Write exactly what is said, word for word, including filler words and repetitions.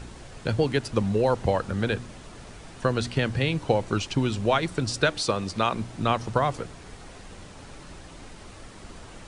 Now we'll get to the more part in a minute. From his campaign coffers to his wife and stepson's not not for profit.